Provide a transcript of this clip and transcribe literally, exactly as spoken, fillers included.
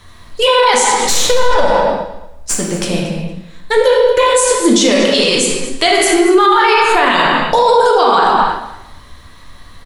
Yes, sure, said the king. And the best of the joke is that it's my crown all the while.